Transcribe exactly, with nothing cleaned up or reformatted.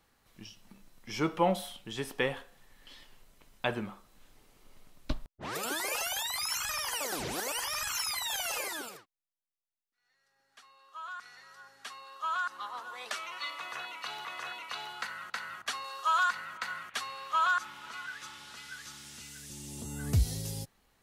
Je, je pense, j'espère. À demain.